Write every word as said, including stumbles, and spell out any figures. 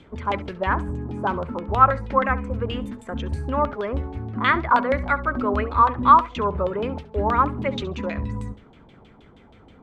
Types of vests: some are for water sport activities such as snorkeling, and others are for going on offshore boating or on fishing trips.